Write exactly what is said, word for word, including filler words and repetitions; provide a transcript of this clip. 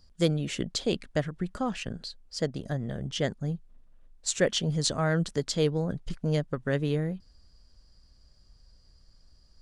"Then you should take better precautions," said the unknown gently, stretching his arm to the table and picking up a breviary.